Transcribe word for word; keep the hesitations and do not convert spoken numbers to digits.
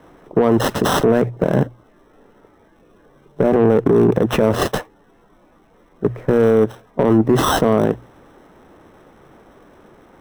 wants to select that, that'll let me adjust the curve on this side.